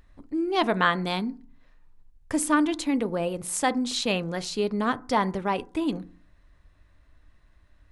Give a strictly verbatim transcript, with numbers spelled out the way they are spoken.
Never mind, then. Cassandra turned away in sudden shame lest she had not done the right thing.